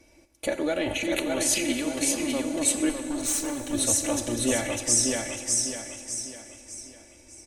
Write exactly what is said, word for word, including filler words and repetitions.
Quero garantir que você e eu tenhamos alguma sobreposição entre suas próximas viagens.